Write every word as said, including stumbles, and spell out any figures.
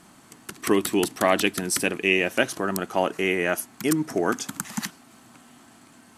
Pro Tools project, and instead of A A F export, I'm going to call it A A F import.